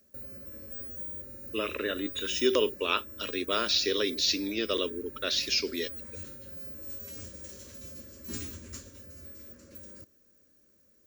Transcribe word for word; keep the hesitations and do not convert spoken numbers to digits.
La realització del pla arribà a ser la insígnia de la burocràcia soviètica.